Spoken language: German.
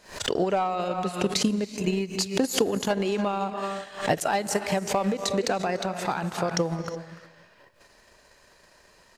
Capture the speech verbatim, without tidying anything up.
Oder bist du Teammitglied, bist du Unternehmer, als Einzelkämpfer mit Mitarbeiterverantwortung?